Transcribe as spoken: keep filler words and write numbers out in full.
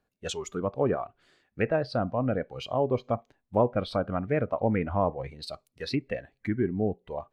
ja suistuivat ojaan. Vetäessään Banneria pois autosta, Walter sai tämän verta omiin haavoihinsa ja siten kyvyn muuttua